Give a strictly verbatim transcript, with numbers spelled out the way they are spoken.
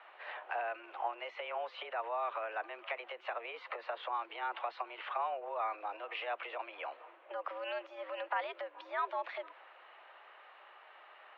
Euh, en essayant aussi d'avoir euh, la même qualité de service, que ça soit un bien à trois cent mille francs ou un, un objet à plusieurs millions. Donc vous nous, dites, vous nous parlez de biens d'entrée.